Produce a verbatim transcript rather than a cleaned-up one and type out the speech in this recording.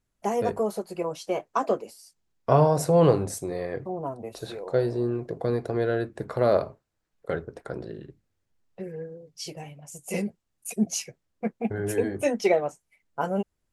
大え、学を卒業して後です。ああ、そうなんですね。そうなんでじゃあ、社会すよ。人とお金貯められてから行かれたって感じ。うーん、違います。全然違う。全ええ、然違います。あの